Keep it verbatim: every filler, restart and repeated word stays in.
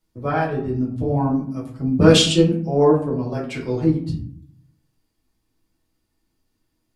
provided in the form of combustion or from electrical heat.